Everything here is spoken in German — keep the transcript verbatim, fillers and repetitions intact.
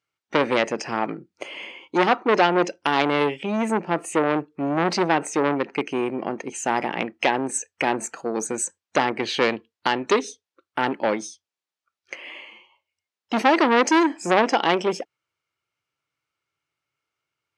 bewertet haben. Ihr habt mir damit eine Riesenportion Motivation mitgegeben und ich sage ein ganz, ganz großes Dankeschön an dich, an euch. Die Folge heute sollte eigentlich